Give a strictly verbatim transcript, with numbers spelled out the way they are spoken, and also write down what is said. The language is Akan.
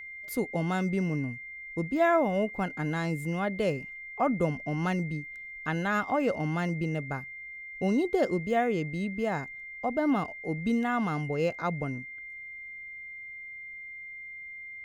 to ɔman bi mu no, obiara wɔ ho kwan anaa nzinua dɛ ɔdɔm ɔman bi anaa ɔyɛ ɔman bi ne ba. Onyi dɛ obiara yɛ biribi a ɔbɛma obi na amambɔyɛ abɔ no.